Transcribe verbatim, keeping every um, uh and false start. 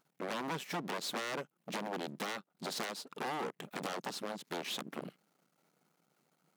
لانگس چھُ برٛٮ۪سوار جنوری دہ زٕ ساس ٲٹھ عدالتس منٛز پیش سپدُن